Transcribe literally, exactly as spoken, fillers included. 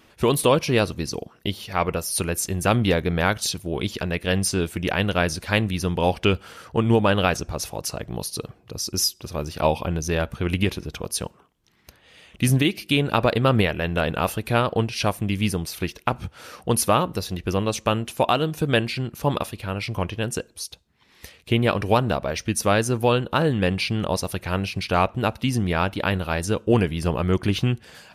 Für uns Deutsche ja sowieso. Ich habe das zuletzt in Sambia gemerkt, wo ich an der Grenze für die Einreise kein Visum brauchte und nur meinen Reisepass vorzeigen musste. Das ist, das weiß ich auch, eine sehr privilegierte Situation. Diesen Weg gehen aber immer mehr Länder in Afrika und schaffen die Visumspflicht ab. Und zwar, das finde ich besonders spannend, vor allem für Menschen vom afrikanischen Kontinent selbst. Kenia und Ruanda beispielsweise wollen allen Menschen aus afrikanischen Staaten ab diesem Jahr die Einreise ohne Visum ermöglichen.